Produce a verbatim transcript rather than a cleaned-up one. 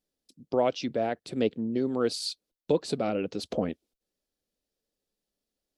brought you back to make numerous books about it at this point?